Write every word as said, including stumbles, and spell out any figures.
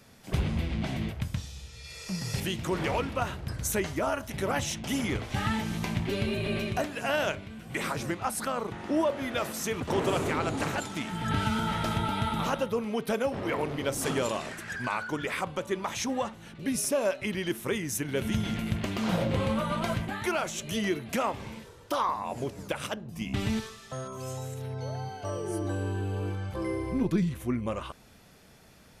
في كل علبة سيارة كراش جير الآن بحجم أصغر وبنفس القدرة على التحدي. عدد متنوع من السيارات مع كل حبة محشوة بسائل الفريز اللذيذ. كراش جير جام، طعم التحدي. نضيف المرح.